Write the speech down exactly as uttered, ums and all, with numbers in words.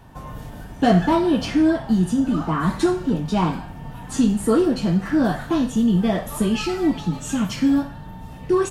本班列车已经抵达终点站，请所有乘客带及您的随身物品下车。多